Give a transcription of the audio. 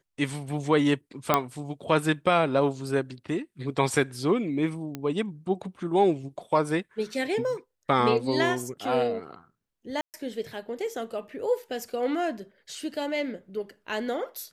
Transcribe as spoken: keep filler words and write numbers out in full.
Et vous vous voyez, enfin, vous vous croisez pas là où vous habitez, vous dans cette zone, mais vous voyez beaucoup plus loin où vous croisez, Mais carrément. enfin, Mais là, ce vos, que, ah, là, ce que je vais te raconter, c'est encore plus ouf parce qu'en mode, je suis quand même donc à Nantes.